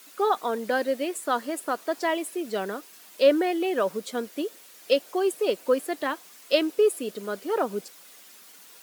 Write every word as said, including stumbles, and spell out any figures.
ଙ୍କ ଅଣ୍ଡରରେ ଶହେ ସତଚାଳିଶ ଜଣ ଏମ୍ ଏଲ୍ ଏ ରହୁଛନ୍ତି, ଏକୋଇଶ ଏକୋଇଶଟା ଏମ୍ ପି ସିଟ୍ ମଧ୍ୟ ରହୁଛି।